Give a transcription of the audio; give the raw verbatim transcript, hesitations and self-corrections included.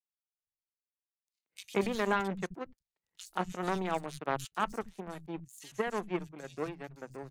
Ei bine, la început, astronomii au măsurat aproximativ zero virgulă doi - zero virgulă două